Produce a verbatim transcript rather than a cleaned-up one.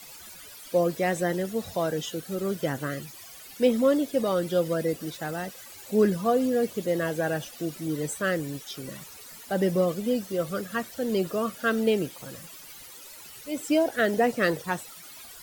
با گزنه و خار شتر و گون. مهمانی که به آنجا وارد می شود گلهایی را که به نظرش خوب می رسند می چیند و به باقی گیاهان حتی نگاه هم نمی کند. بسیار اندکند کس